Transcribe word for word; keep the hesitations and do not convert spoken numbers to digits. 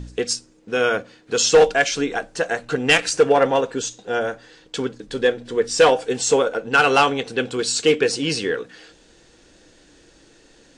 It's the the salt actually at, uh, connects the water molecules uh, to to them to itself, and so not allowing it to them to escape as easier.